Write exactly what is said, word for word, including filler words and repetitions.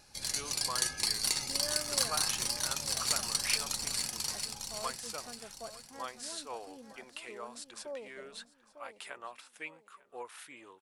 filled my ears. The clashing and the clamor shock me. My self, my soul in chaos disappears. I cannot think or feel